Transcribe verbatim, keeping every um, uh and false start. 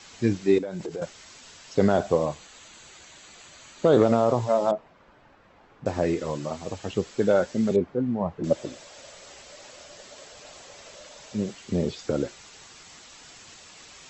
ديزني لاند ده سمعته اه. طيب انا اروح أ- ده حقيقة والله، اروح اشوف كده اكمل الفيلم وهكلمك. ماشي، سلام.